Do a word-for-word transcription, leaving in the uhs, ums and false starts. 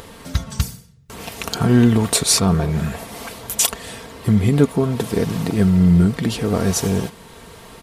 Hallo zusammen. Im Hintergrund werdet ihr möglicherweise